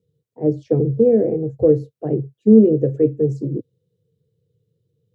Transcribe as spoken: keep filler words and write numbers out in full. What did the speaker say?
as shown here. And of course, by tuning the frequency,